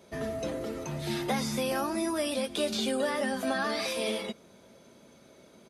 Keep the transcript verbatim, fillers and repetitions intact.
That's the only way to get you out of my head.